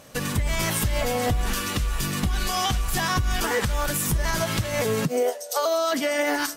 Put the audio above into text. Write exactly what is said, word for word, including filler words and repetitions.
One more time, we're gonna celebrate. Oh yeah.